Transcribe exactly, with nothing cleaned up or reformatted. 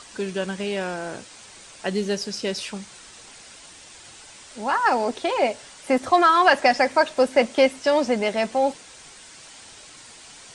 que je donnerai euh, à des associations. Waouh, ok. C'est trop marrant parce qu'à chaque fois que je pose cette question, j'ai des réponses